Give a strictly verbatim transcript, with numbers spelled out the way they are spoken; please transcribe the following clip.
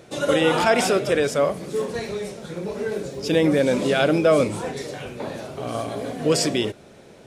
우리 카리스 호텔에서 진행되는 이 아름다운 어, 모습이